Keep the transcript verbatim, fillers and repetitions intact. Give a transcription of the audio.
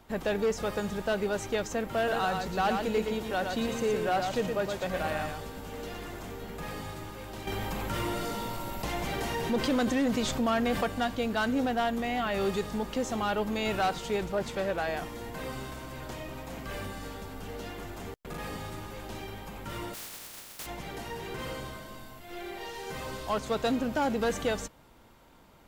अठहत्तरवें स्वतंत्रता दिवस के अवसर पर आज लाल किले की प्राचीर से राष्ट्रीय ध्वज फहराया। मुख्यमंत्री नीतीश कुमार ने पटना के गांधी मैदान में आयोजित मुख्य समारोह में राष्ट्रीय ध्वज फहराया। और स्वतंत्रता दिवस के अवसर